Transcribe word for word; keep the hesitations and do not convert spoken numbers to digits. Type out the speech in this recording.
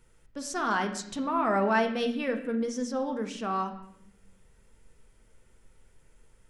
Besides, tomorrow I may hear from Missus Oldershaw.